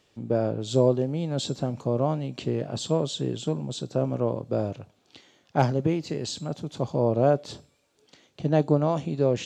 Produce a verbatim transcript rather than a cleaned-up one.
بر ظالمین و ستمکارانی که اساس ظلم و ستم را بر اهل بیت عصمت و طهارت که نه گناهی داشت